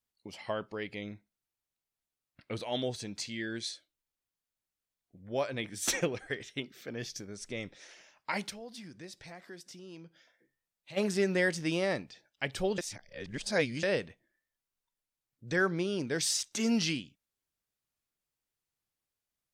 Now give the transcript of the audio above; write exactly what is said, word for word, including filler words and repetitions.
It was heartbreaking. I was almost in tears. What an exhilarating finish to this game. I told you, this Packers team hangs in there to the end. I told you, just how you said. They're mean. They're stingy.